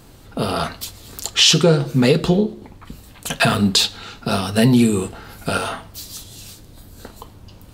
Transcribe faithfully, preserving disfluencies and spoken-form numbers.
uh, sugar maple, and uh, then you uh,